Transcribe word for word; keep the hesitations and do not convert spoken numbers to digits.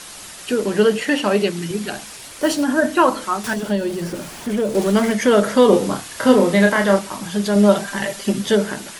就我觉得缺少一点美感。但是呢，它的教堂它就很有意思，就是我们当时去了科隆嘛，科隆那个大教堂是真的还挺震撼的。